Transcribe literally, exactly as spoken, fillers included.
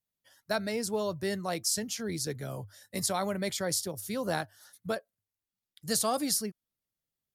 That may as well have been like centuries ago. And so I want to make sure I still feel that. But this obviously